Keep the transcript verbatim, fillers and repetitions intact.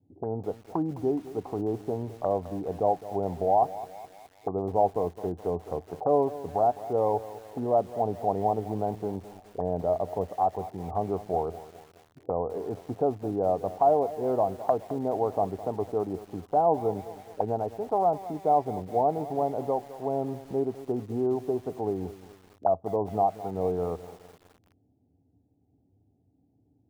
tunes that predate the creation of the Adult Swim block. So there was also Space Ghost Coast to Coast, The Brak Show, Sealab twenty twenty-one, as you mentioned, and uh, of course Aqua Teen Hunger Force. So it's because the uh, the pilot aired on Cartoon Network on December thirtieth, two thousand, and then I think around two thousand one is when Adult Swim made its debut. Basically, uh, for those not familiar,